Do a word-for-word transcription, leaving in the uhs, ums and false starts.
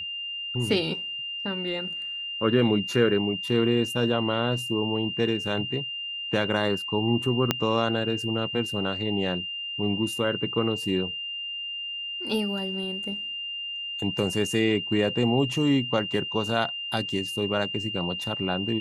Mm. Sí, también. Oye, muy chévere, muy chévere esta llamada, estuvo muy interesante. Te agradezco mucho por todo, Ana, eres una persona genial. Un gusto haberte conocido. Igualmente. Entonces, eh, cuídate mucho y cualquier cosa, aquí estoy para que sigamos charlando.